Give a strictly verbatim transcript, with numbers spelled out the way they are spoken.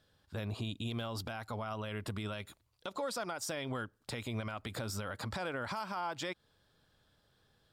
Then he emails back a while later to be like, of course, I'm not saying we're taking them out because they're a competitor. Haha, Jake.